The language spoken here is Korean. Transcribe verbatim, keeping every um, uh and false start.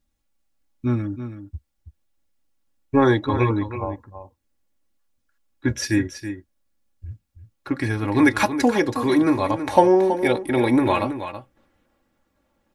음, 음. 그러니까, 그러니까, 그러니까. 그치. 그치. 그렇게 되더라고. 그렇게 근데 되더라고. 근데 카톡에도 그거 있는 거 카톡에도 알아? 그거 있는 거 알아? 펑, 이런, 펑 이런 거 이런 있는 거 거 알아? 있는 거 알아?